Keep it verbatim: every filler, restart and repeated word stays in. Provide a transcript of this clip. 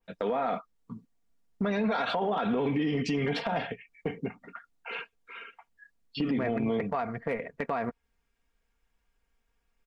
แต่ว่าไม่งั้นก็อาจเขาอาจดวงดีจริงๆก็ได้คิดอีกมุมนึงแต่ก่อนไม่เคยแต่ก่อน